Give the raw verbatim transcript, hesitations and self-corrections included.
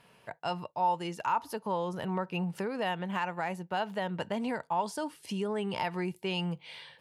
of all these obstacles and working through them and how to rise above them. But then you're also feeling everything